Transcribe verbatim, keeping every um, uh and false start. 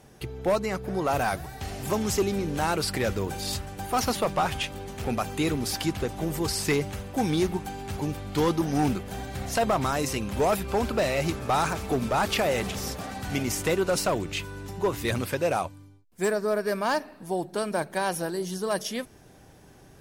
que podem acumular água. Vamos eliminar os criadouros. Faça a sua parte. Combater o mosquito é com você, comigo, com todo mundo. Saiba mais em gov ponto br barra combate a Aedes. Ministério da Saúde. Governo Federal. Vereador Ademar, voltando à Casa Legislativa.